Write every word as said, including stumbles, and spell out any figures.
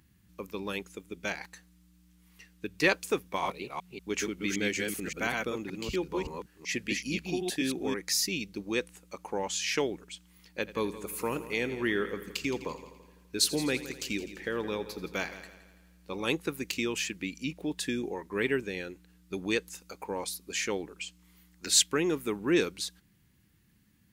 of the length of the back. The depth of body, which would be measured from the backbone to the keel bone, should be equal to or exceed the width across shoulders at both the front and rear of the keel bone. This will make the keel parallel to the back. The length of the keel should be equal to or greater than the width across the shoulders. The spring of the ribs